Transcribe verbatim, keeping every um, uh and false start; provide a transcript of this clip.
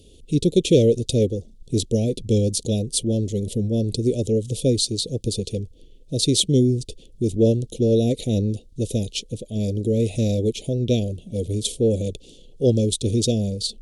He took a chair at the table, his bright bird's glance wandering from one to the other of the faces opposite him, as he smoothed with one claw-like hand the thatch of iron-grey hair which hung down over his forehead, almost to his eyes.